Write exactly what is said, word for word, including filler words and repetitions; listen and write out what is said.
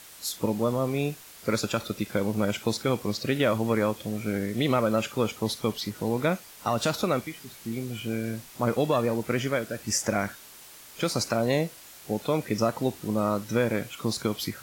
s problémami, ktoré sa často týkajú možno aj školského prostredia a hovoria o tom, že my máme na škole školského psychologa, ale často nám píšu s tým, že majú obavy alebo prežívajú taký strach. Čo sa stane potom, keď zaklopú na dvere školského psychologa?